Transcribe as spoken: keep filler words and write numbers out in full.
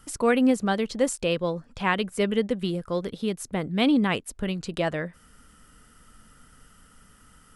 Escorting his mother to the stable, Tad exhibited the vehicle that he had spent many nights putting together.